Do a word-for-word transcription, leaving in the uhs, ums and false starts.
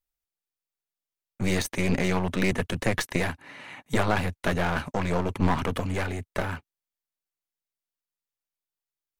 Viestiin ei ollut liitetty tekstiä ja lähettäjää oli ollut mahdoton jäljittää.